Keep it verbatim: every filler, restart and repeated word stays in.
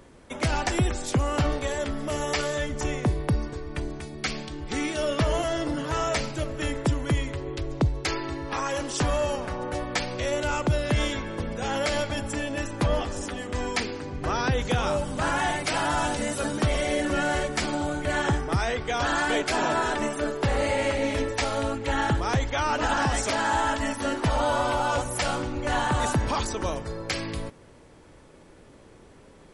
Possible.